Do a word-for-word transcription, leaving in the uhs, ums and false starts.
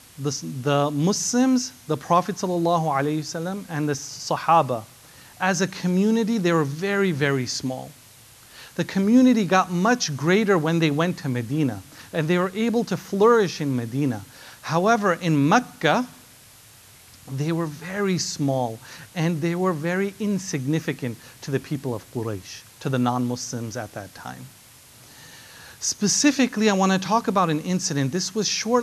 the, the Muslims, the Prophet ﷺ and the Sahaba, as a community, they were very, very small. The community got much greater when they went to Medina, and they were able to flourish in Medina. However, in Mecca, they were very small, and they were very insignificant to the people of Quraysh, to the non-Muslims at that time. Specifically, I want to talk about an incident. This was shortly